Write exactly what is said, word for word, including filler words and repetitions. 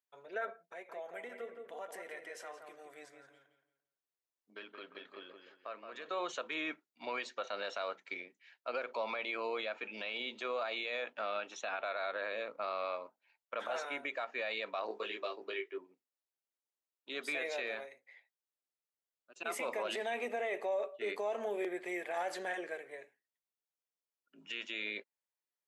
मतलब भाई कॉमेडी तो बहुत सही रहती है साउथ की मूवीज में। बिल्कुल बिल्कुल। और मुझे तो सभी मूवीज पसंद है साउथ की, अगर कॉमेडी हो या फिर नई जो आई है अ, जैसे आर आर आर है, अ, प्रभास की भी हाँ काफी आई है, बाहुबली बाहुबली टू, ये भी सही अच्छे बात है है। भाई। अच्छा आप इसी हॉली कंचना की तरह एक और जी एक और मूवी भी थी राजमहल करके। जी जी